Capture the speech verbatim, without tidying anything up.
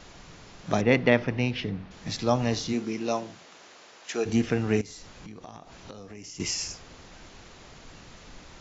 By that definition, as long as you belong to a different race, you are a racist.